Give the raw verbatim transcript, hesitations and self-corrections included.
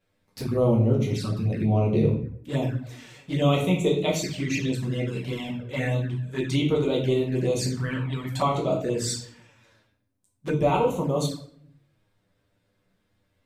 to grow and nurture something that you want to do. Yeah. You know, I think that execution is the name of the game. And the deeper that I get into this, and Grant, you know, we've talked about this, the battle for most